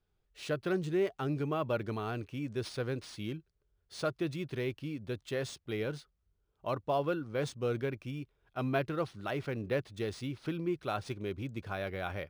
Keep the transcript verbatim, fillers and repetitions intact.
شطرنج نے enigma Bergman کی دی سیونتھ سیل، ستیجیت رے کی دی چیس پلیئرز اور پاول ویس برگر کی a matter of life and death جیسی فلمی کلاسک میں بھی دکھایا گیا ہے۔